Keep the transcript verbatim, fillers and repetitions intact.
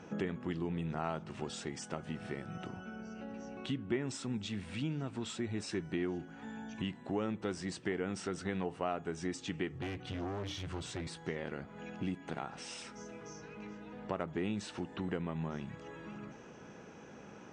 tempo iluminado você está vivendo. Que bênção divina você recebeu e quantas esperanças renovadas este bebê que hoje você espera lhe traz. Parabéns, futura mamãe.